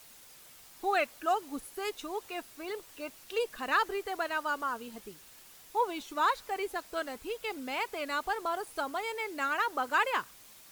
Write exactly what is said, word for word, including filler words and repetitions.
હું એટલો ગુસ્સે છું કે ફિલ્મ કેટલી ખરાબ રીતે બનાવવામાં આવી હતી. હું વિશ્વાસ કરી શકતો નથી કે મેં તેના પર મારો સમય અને નાણાં બગાડ્યા.